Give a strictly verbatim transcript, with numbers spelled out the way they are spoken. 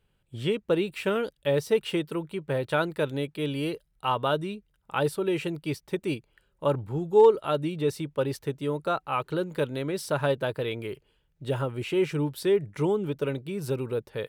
ये परीक्षण ऐसे क्षेत्रों की पहचान करने के लिए आबादी, आइसोलेशन की स्थिति और भूगोल आदि जैसी परिस्थितियों का आकलन करने में सहायता करेंगे, जहाँ विशेष रूप से ड्रोन वितरण की जरूरत है।